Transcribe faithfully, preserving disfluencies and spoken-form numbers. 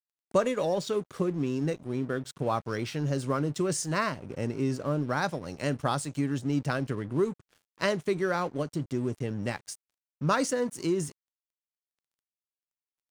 But it also could mean that Greenberg's cooperation has run into a snag and is unraveling, and prosecutors need time to regroup and figure out what to do with him next. My sense is